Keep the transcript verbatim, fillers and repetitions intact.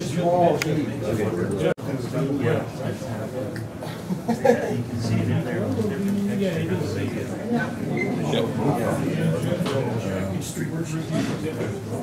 Small heat. Yeah. You can see it in there. Yeah, you can see it. Yep.